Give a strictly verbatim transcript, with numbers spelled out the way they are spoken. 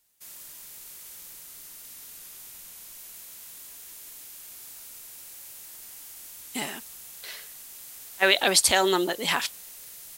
Yeah. I, I was telling them that they have